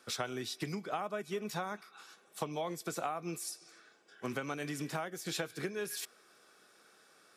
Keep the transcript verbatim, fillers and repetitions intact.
Wahrscheinlich genug Arbeit jeden Tag, von morgens bis abends. Und wenn man in diesem Tagesgeschäft drin ist,